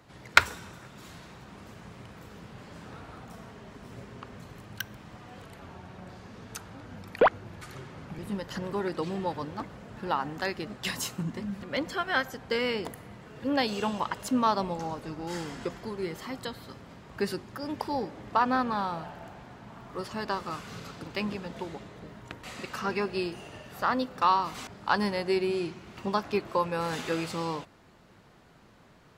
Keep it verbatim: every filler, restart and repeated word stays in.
요즘에 단 거를 너무 먹었나? 별로 안 달게 느껴지는데? 맨 처음에 왔을 때 맨날 이런 거 아침마다 먹어가지고 옆구리에 살쪘어. 그래서 끊고 바나나로 살다가 가끔 땡기면 또 먹고. 근데 가격이 싸니까 아는 애들이 돈 아낄 거면 여기서